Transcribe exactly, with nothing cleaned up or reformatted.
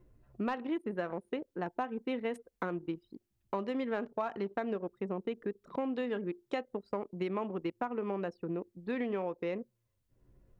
Malgré ces avancées, la parité reste un défi. En deux mille vingt-trois, les femmes ne représentaient que trente-deux virgule quatre pour cent des membres des parlements nationaux de l'Union européenne,